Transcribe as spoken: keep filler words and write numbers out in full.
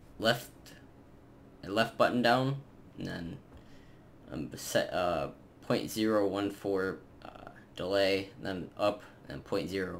left left button down, and then um, set uh, zero point zero one four uh, delay, then up, and zero point zero